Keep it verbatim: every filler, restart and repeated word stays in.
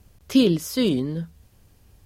Tillsyn.